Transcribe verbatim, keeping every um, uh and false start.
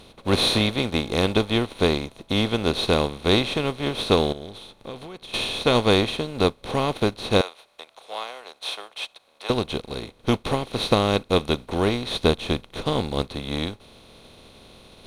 receiving the end of your faith, even the salvation of your souls, of which salvation the prophets have inquired and searched diligently, who prophesied of the grace that should come unto you,